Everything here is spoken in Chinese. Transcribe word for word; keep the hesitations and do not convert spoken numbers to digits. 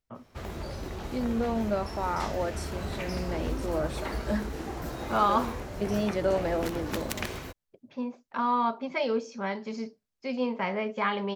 运动的话，我其实没做什么。哦，最近一直都没有运动。平哦，平常有喜欢就是最近宅在家里面